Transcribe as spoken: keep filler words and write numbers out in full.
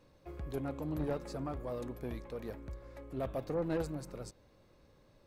de una comunidad que se llama Guadalupe Victoria. La patrona es Nuestra